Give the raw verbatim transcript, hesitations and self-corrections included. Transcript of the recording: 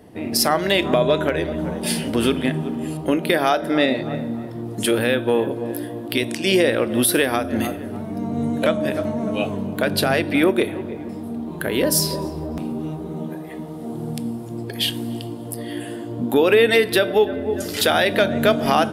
सामने एक बाबा खड़े बुजुर्ग हैं, उनके हाथ में जो है वो केतली है और दूसरे हाथ में कप है। कहा चाय पियोगे? कहा यस। गोरे ने जब वो चाय का कप हाथ